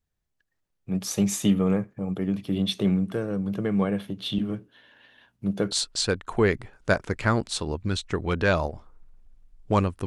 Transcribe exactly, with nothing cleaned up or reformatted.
muito sensível, né? É um período que a gente tem muita, muita memória afetiva, muita. Said Quigg that the counsel of Mister Waddell, one of the